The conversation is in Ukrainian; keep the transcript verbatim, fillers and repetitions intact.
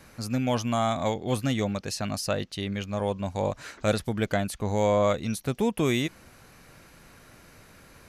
З ним можна ознайомитися на сайті Міжнародного республіканського інституту. І